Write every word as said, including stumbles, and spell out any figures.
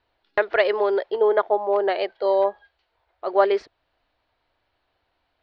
Siyempre imuna inuna ko muna ito, pagwalis